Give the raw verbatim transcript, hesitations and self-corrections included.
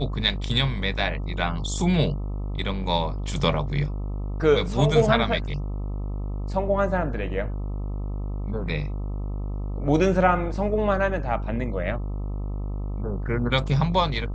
그냥 기념 메달이랑 수모 이런 거 주더라고요. 그 모든 사람에게. 사, 성공한 사람들에게요? 네. 모든 사람 성공만 하면 다 받는 거예요? 네. 그렇게 한번 이렇게